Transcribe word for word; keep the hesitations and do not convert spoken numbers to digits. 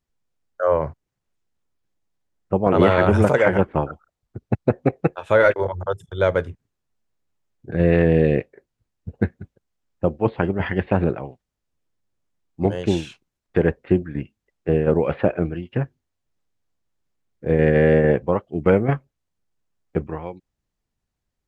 اه. طبعا ايه، انا هجيب لك حاجه هفاجئك صعبه. هفاجئك بمهاراتي في اللعبه دي. آه طب بص، هجيب لك حاجه سهله الاول. ممكن ماشي. ترتب لي آه رؤساء امريكا؟ آه باراك اوباما، ابراهام